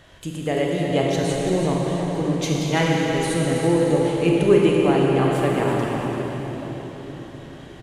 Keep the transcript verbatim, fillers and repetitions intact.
Partiti dalla Libia ciascuno con un centinaio di persone a bordo e due dei quali naufragati.